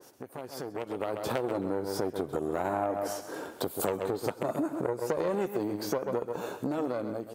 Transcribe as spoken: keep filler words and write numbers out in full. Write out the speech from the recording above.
If I say, what did I tell them? They'll say to relax, to focus on. They'll say anything except that none of them make